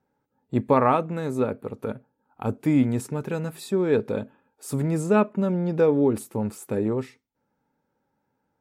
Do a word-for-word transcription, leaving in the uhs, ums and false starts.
И парадная заперта. А ты, несмотря на все это, с внезапным недовольством встаешь.